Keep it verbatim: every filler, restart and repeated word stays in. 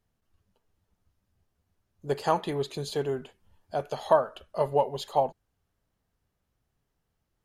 The county was considered at the heart of what was called